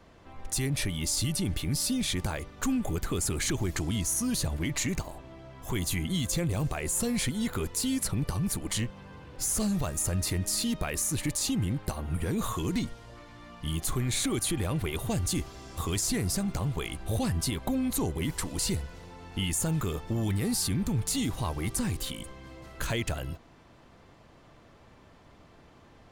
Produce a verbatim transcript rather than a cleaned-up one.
坚持以习近平新时代中国特色社会主义思想为指导，汇聚一千两百三十一个基层党组织，三万三千七百四十七名党员合力，以村社区两委换届和县乡党委换届工作为主线，以三个五年行动计划为载体，开展